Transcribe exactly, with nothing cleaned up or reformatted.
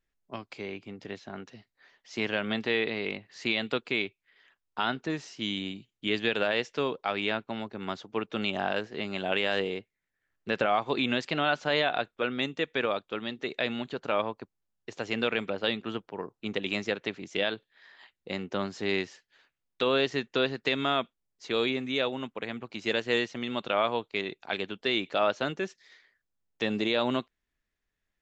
Ok, qué interesante. Sí, realmente eh, siento que antes, y, y es verdad esto, había como que más oportunidades en el área de, de trabajo. Y no es que no las haya actualmente, pero actualmente hay mucho trabajo que está siendo reemplazado incluso por inteligencia artificial. Entonces, todo ese, todo ese tema, si hoy en día uno, por ejemplo, quisiera hacer ese mismo trabajo que al que tú te dedicabas antes, tendría uno